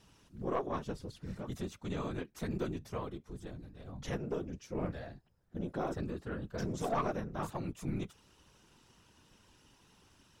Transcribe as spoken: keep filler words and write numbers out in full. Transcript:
뭐라고 하셨었습니까? 이천십구 년을 젠더 뉴트럴이 부제였는데요. 젠더 뉴트럴. 네. 그러니까 젠더 뉴트럴이니까 중성화가 된다. 성 중립.